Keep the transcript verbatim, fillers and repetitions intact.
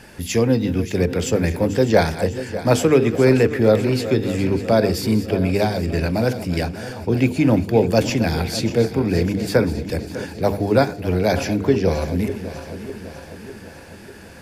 di tutte le persone contagiate, ma solo di quelle più a rischio di sviluppare sintomi gravi della malattia o di chi non può vaccinarsi per problemi di salute. La cura durerà cinque giorni.